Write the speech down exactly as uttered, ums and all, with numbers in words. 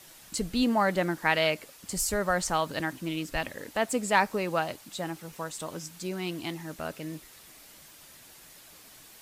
to be more democratic, to serve ourselves and our communities better. That's exactly what Jennifer Forstall is doing in her book. And